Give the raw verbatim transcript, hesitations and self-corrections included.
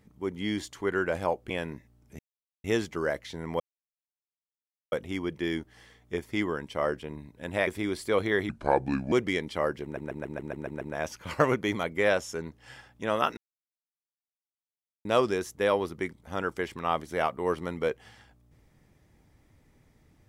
would use Twitter to help in his direction and what what he would do if he were in charge. And, and heck, if he was still here, he probably would be in charge of NASCAR, would be my guess. And, you know, not know this, Dale was a big hunter, fisherman, obviously outdoorsman, but